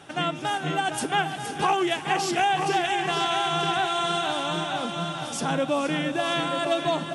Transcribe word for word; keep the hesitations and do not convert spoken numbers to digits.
انا ملت من پای عشق زینب سر باریده با